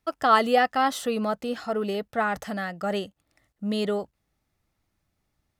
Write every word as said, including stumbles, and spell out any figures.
तब कालियाका श्रीमतीहरूले प्रार्थना गरे, मेरो